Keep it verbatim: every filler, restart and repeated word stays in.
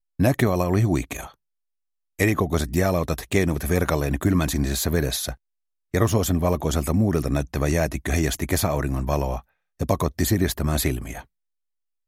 Näköala oli huikea. Erikokoiset jäälautat keinuvat verkalleen kylmän sinisessä vedessä, ja rosoisen valkoiselta muudelta näyttävä jäätikkö heijasti kesäauringon valoa ja pakotti siristämään silmiä.